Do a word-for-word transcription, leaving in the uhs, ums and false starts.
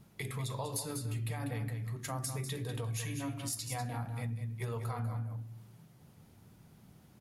It was also Buchanan who translated the Doctrina Christiana in Ilocano.